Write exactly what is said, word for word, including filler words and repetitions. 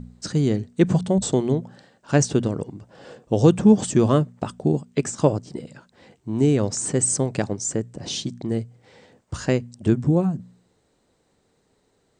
réel, et pourtant son nom reste dans l'ombre. Retour sur un parcours extraordinaire. Né en seize cent quarante-sept à Chitenay, près de Blois,